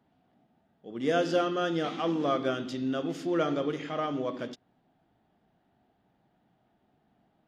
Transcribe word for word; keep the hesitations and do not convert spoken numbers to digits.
obulyaza amaanya Allah ga nti nabufuula nga buli haramu wakati